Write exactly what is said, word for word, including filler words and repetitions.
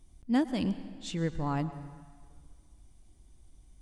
"Nothing," she replied.